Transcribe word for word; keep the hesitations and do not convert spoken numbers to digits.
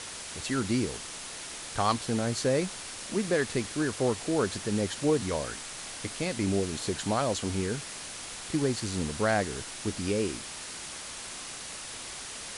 It's your deal. Thompson, I say, we'd better take three or four cords at the next wood yard. It can't be more than six miles from here. Two aces and a bragger with the aid.